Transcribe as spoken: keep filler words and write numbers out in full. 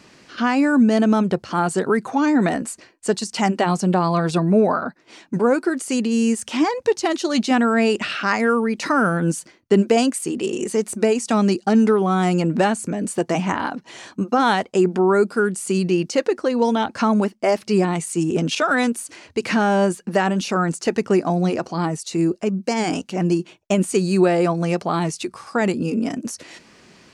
higher minimum deposit requirements, such as ten thousand dollars or more. Brokered C Ds can potentially generate higher returns than bank C Ds. It's based on the underlying investments that they have. But a brokered C D typically will not come with F D I C insurance because that insurance typically only applies to a bank and the N C U A only applies to credit unions.